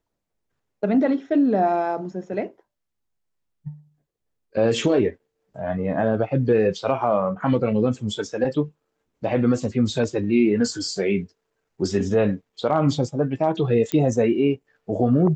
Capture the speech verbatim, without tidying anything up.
طب انت ليك في المسلسلات؟ آه شويه. يعني انا بحب بصراحه محمد رمضان في مسلسلاته. بحب مثلا في مسلسل ليه نسر الصعيد وزلزال. بصراحه المسلسلات بتاعته هي فيها زي ايه، غموض